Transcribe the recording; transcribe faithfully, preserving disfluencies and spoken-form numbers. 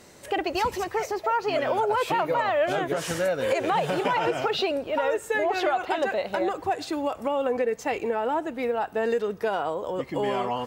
It's going to be the ultimate Christmas party, and it will work out fair. No pressure there, then. It might. You might be pushing, you know, so water uphill a bit here. I'm not quite sure what role I'm going to take. You know, I'll either be like their little girl, or, you can or, be our aunt.